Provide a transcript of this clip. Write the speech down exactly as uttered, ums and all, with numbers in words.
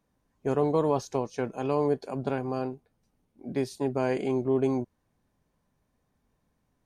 Yorongor was tortured, along with Abderrahmane Djesnebaye, including